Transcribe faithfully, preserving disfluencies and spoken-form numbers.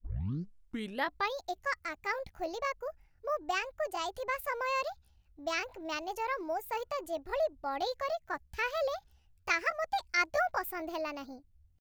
ପିଲା ପାଇଁ ଏକ ଆକାଉଣ୍ଟ ଖୋଲିବାକୁ ମୁଁ ବ୍ୟାଙ୍କକୁ ଯାଇଥିବା ସମୟରେ ବ୍ୟାଙ୍କ ମ୍ୟାନେଜର ମୋ ସହିତ ଯେଭଳି ବଡ଼େଇ କରି କଥା ହେଲେ, ତାହା ମୋତେ ଆଦୌ ପସନ୍ଦ ହେଲା ନାହିଁ।